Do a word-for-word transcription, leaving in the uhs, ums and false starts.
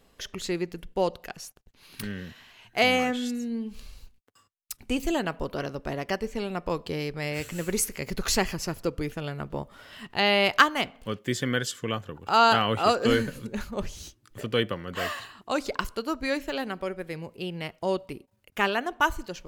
exclusivity του podcast. Mm. Ε, τι ήθελα να πω τώρα εδώ πέρα, κάτι ήθελα να πω και με εκνευρίστηκα και το ξέχασα αυτό που ήθελα να πω. Ε, α, ναι. Ότι είσαι merciful άνθρωπος. Α, α, όχι, αυτό, όχι. Αυτό το είπαμε, εντάξει. Όχι, αυτό το οποίο ήθελα να πω, ρε παιδί μου, είναι ότι καλά να πάθει το